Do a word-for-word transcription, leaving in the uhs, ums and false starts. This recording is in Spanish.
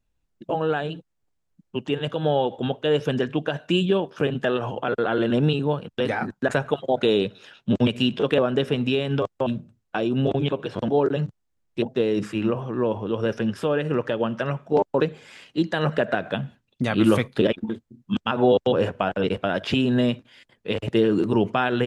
online, tú tienes como, como que defender tu castillo frente al, al, al enemigo. Entonces, Ya. lanzas como que muñequitos que van defendiendo. Hay un muñeco que son golems, que, que decir los, los, los defensores, los que aguantan los golpes, y están los que atacan. Ya, Y los perfecto. que hay magos, espada- espadachines, este, grupales.